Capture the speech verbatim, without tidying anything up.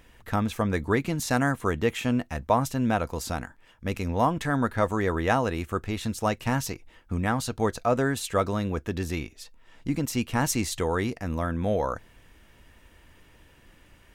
comes from the Grayken Center for Addiction at Boston Medical Center, making long-term recovery a reality for patients like Cassie, who now supports others struggling with the disease. You can see Cassie's story and learn more